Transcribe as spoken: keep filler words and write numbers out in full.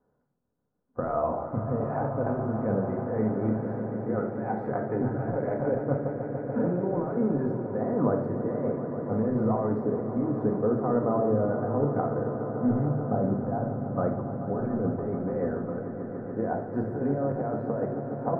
Bro. Yeah, this is gonna be crazy. You're gonna fast track this, fast track this. And well, not even just then, like today. I mean, this is obviously a huge thing. We're talking about like a, a helicopter. Mm-hmm. Like that, like we're even big there, but yeah, just sitting on the couch, like, how